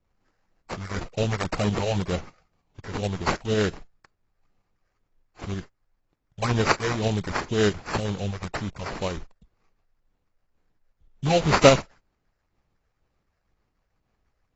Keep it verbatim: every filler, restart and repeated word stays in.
So you get omega times omega, which is omega squared. So minus a omega squared sine omega two plus phi. Notice that